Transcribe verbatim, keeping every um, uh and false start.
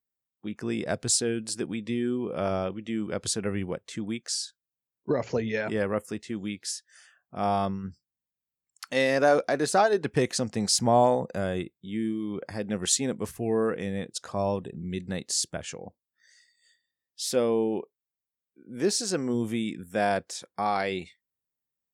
weekly episodes that we do. Uh, we do episode every, what, two weeks? Roughly, yeah. Yeah, roughly two weeks. Um, and I, I decided to pick something small. Uh, you had never seen it before, and it's called Midnight Special. So this is a movie that I